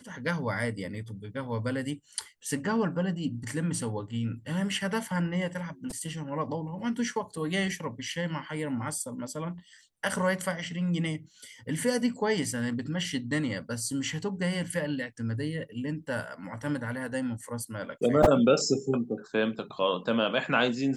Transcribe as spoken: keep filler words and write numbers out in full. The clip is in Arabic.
افتح قهوة عادي، يعني تبقى قهوة بلدي. بس القهوة البلدي بتلم سواقين، هي مش هدفها ان هي تلعب بلاي ستيشن ولا طاولة، هو ما عندوش وقت، هو جاي يشرب الشاي مع حير معسل مثلا، اخره هيدفع عشرين جنيه. الفئة دي كويسة يعني بتمشي الدنيا، بس مش هتبقى هي الفئة الاعتمادية اللي انت معتمد عليها دايما في راس مالك، فاهم؟ تمام، بس فهمتك فهمتك خلاص، تمام. احنا عايزين